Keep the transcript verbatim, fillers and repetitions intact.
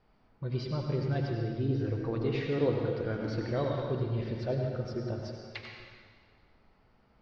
Мы весьма признательны ей за руководящую роль, которую она сыграла в ходе неофициальных консультаций.